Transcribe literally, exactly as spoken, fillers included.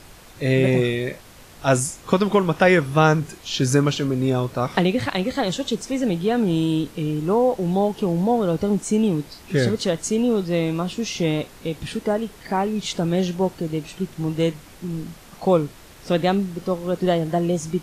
אז קודם כל, מתי הבנת שזה מה שמניע אותך? אני אגיד לך, אני אגיד לך, אני חושבת שאצלי זה מגיע מלא הומור כהומור, אלא יותר מציניות. אני חושבת שהציניות זה משהו שפשוט היה לי קל להשתמש בו כדי פשוט להתמודד עם הכל. זאת אומרת, גם בתור, אתה יודע, ילדה לסבית